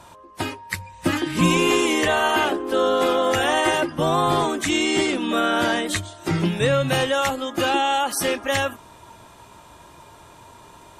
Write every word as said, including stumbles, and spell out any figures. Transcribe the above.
Hirato é bom demais. O meu melhor lugar sempre é...